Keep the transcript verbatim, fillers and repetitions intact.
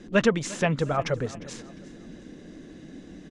Let her be sent about her business.